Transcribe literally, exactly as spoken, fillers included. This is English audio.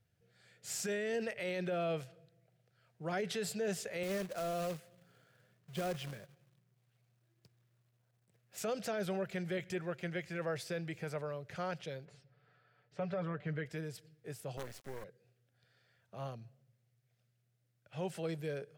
sin and of righteousness and of judgment. Sometimes when we're convicted, we're convicted of our sin because of our own conscience. Sometimes when we're convicted, it's, it's the Holy Spirit. Um, hopefully the